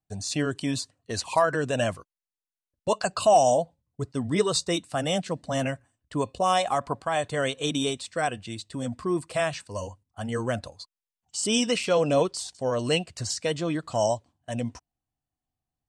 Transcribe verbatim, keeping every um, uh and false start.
in Syracuse is harder than ever. Book a call with the Real Estate Financial Planner to apply our proprietary eighty-eight strategies to improve cash flow on your rentals. See the show notes for a link to schedule your call and improve.